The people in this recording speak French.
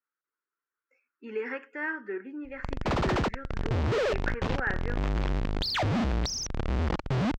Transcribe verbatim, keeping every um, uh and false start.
Il est recteur de l'université de Wurtzbourg et prévôt à Wurtzbourg.